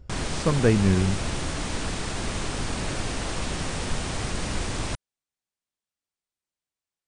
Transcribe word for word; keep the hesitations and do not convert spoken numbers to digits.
Sunday noon.